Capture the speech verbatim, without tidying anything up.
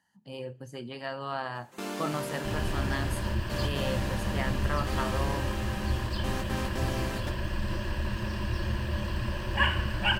Eh, pues he llegado a conocer personas eh, pues que han trabajado